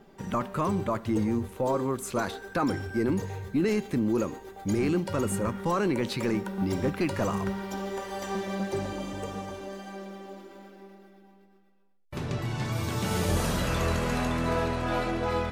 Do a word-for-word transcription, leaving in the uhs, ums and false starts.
Dot com dot AU forward slash Tamil எனும் இணையத்தின் மூலம் மேலும் பல சிறப்பான நிகழ்ச்சிகளை நீங்கள் கேட்கலாம்.